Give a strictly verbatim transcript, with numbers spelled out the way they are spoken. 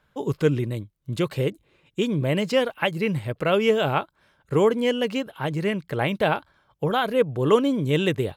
ᱩᱛᱟᱹᱨ ᱞᱤᱱᱟᱹᱧ ᱡᱚᱠᱷᱮᱡ ᱤᱧ ᱢᱚᱱᱮᱡᱟᱨ ᱟᱡᱨᱤᱱ ᱦᱮᱯᱨᱟᱣᱤᱭᱟᱹ ᱟᱜ ᱨᱚᱲ ᱧᱮᱞ ᱞᱟᱹᱜᱤᱫ ᱟᱡᱨᱮᱱ ᱠᱞᱟᱭᱮᱱᱴ ᱟᱜ ᱚᱲᱟᱜ ᱨᱮ ᱵᱚᱞᱚᱱᱤᱧ ᱧᱮᱞ ᱞᱮᱫᱮᱭᱟ ᱾